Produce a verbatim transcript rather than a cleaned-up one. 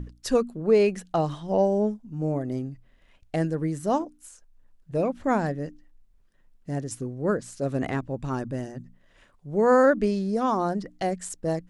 took Wiggs a whole morning, and the results, though private, that is the worst of an apple pie bed, were beyond expectation.